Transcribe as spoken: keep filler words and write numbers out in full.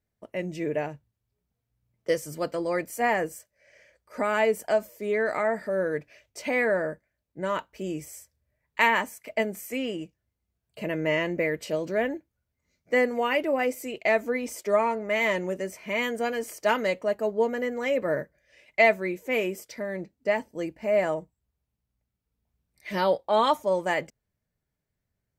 and Judah. This is what the Lord says. Cries of fear are heard, terror, not peace. Ask and see, can a man bear children? Then why do I see every strong man with his hands on his stomach like a woman in labor, every face turned deathly pale? How awful that